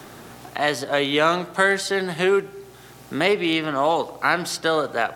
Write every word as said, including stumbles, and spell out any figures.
as a young person who, maybe even old, I'm still at that